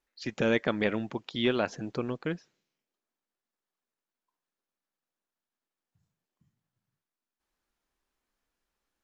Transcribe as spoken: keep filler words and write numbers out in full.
Sí te ha de cambiar un poquillo el acento, ¿no crees?